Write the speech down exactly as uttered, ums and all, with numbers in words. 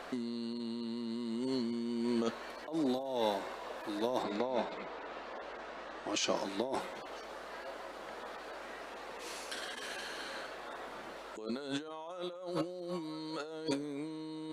الله الله الله ما شاء الله. ونجعلهم